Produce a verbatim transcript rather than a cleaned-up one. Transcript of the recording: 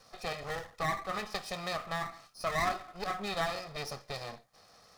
Change हो तो आप कमेंट सेक्शन में अपना सवाल या अपनी राय दे सकते हैं।